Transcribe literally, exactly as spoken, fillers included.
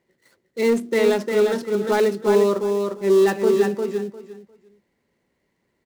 Este, las columnas puntuales por, por la coyuntura.